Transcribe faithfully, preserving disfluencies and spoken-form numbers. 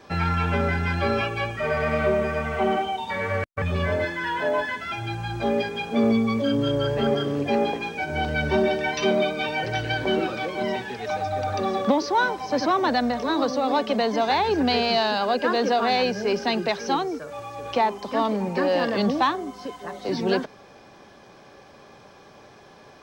Bonsoir. Ce soir, Mme Bertrand reçoit Roch et Belles Oreilles, mais euh, Roch et Belles Oreilles, c'est cinq personnes, quatre hommes, de, une femme. Et je voulais